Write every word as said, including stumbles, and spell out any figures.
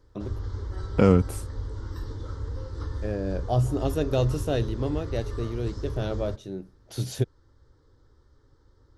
Evet. Ee, aslında aslında Galatasaraylıyım ama gerçekten Euroleague'de Fenerbahçe'nin tutuyor.